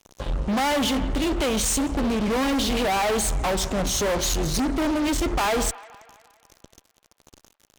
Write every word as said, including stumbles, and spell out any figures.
mais de trinta e cinco milhões de reais aos consórcios intermunicipais